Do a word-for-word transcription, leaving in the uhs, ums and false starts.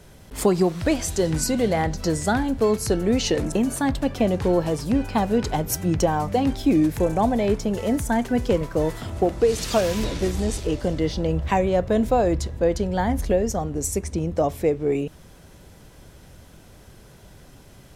For your best in Zululand design-build solutions, Insight Mechanical has you covered at speed dial. Thank you for nominating Insight Mechanical for Best Home Business Air Conditioning. Hurry up and vote. Voting lines close on the sixteenth of February.